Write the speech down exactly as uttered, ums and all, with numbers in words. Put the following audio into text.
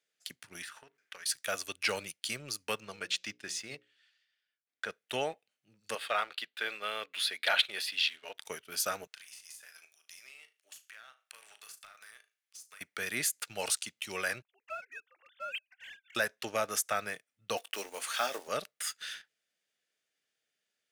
произход. Той се казва Джони Ким, сбъдна мечтите си, като в рамките на досегашния си живот, който е само трийсет и седем години, успя първо да стане снайперист, морски тюлен, след това да стане доктор в Харвард